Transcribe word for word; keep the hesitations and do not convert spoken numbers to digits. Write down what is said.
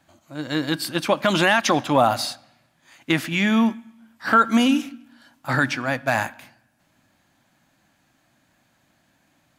It's, it's what comes natural to us. If you hurt me, I hurt you right back.